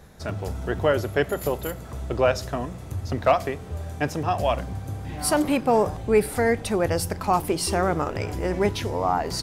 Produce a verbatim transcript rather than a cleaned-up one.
Simple. Requires a paper filter, a glass cone, some coffee, and some hot water. Some people refer to it as the coffee ceremony, ritualized.